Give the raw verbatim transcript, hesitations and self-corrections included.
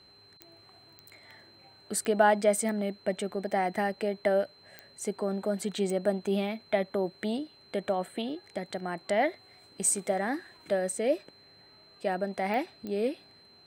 उसके बाद जैसे हमने बच्चों को बताया था कि ट से कौन कौन सी चीज़ें बनती हैं, ट टोपी, ट टॉफ़ी, ट टमाटर। इसी तरह ट से क्या बनता है, ये